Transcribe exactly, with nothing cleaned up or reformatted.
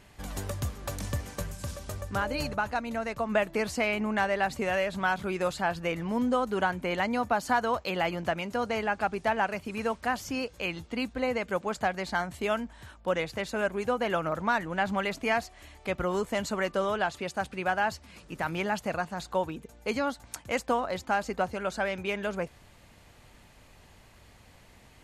Madrid va camino de convertirse en una de las ciudades más ruidosas del mundo. Durante el año pasado, el Ayuntamiento de la capital ha recibido casi el triple de propuestas de sanción por exceso de ruido de lo normal, unas molestias que producen sobre todo las fiestas privadas y también las terrazas COVID. Ellos, esto, esta situación lo saben bien los vecinos.